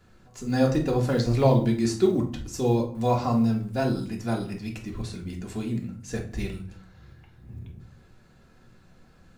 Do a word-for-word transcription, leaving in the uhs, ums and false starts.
Så när jag tittar på Färjestads lagbygge i stort så var han en väldigt, väldigt viktig pusselbit att få in sett till